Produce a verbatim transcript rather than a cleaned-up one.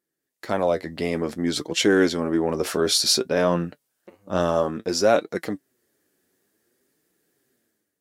kind of like a game of musical chairs. You want to be one of the first to sit down. Um, is that a com-